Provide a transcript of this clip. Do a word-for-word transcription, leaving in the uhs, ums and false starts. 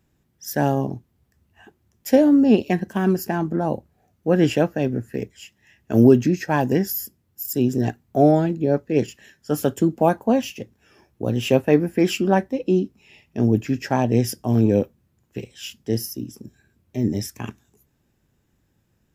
So tell me in the comments down below, what is your favorite fish? And would you try this seasoning on your fish? So it's a two-part question. What is your favorite fish you like to eat? And would you try this on your fish, this season, in this kind?